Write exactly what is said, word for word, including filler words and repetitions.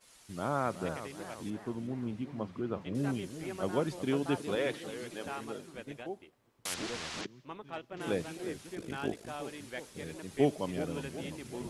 nada, e todo mundo me indica umas coisas ruins. Agora estreou The Flash, né? Tem pouco. Flash, tem pouco, tem pouco Homem-Aranha.